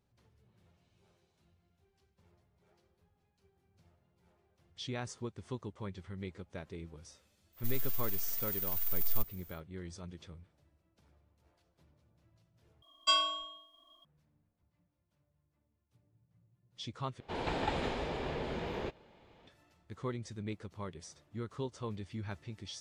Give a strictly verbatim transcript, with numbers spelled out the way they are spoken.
She asked what the focal point of her makeup that day was. Her makeup artist started off by talking about Yuri's undertone. She confidently. According to the makeup artist, you're cool-toned if you have pinkish